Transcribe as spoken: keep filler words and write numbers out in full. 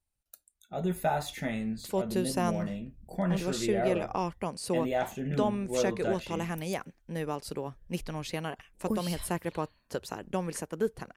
Other fast trains tjugohundraarton så de försöker åtala henne igen. Nu alltså då nitton år senare. För att Oj. de är helt säkra på att typ så här, de vill sätta dit henne.